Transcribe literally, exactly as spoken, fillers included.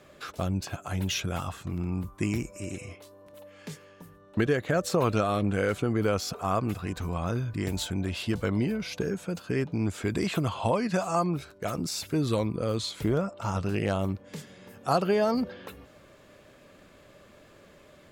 entspannt einschlafen punkt de. Mit der Kerze heute Abend eröffnen wir das Abendritual. Die entzünde ich hier bei mir stellvertretend für dich und heute Abend ganz besonders für Adrian. Adrian,